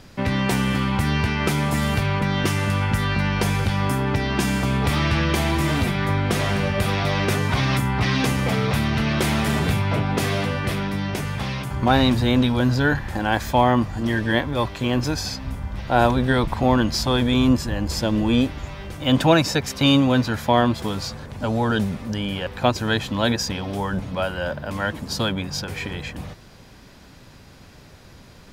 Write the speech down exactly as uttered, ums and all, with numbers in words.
My name's Andy Windsor and I farm near Grantville, Kansas. Uh, we grow corn and soybeans and some wheat. In twenty sixteen, Windsor Farms was awarded the Conservation Legacy Award by the American Soybean Association.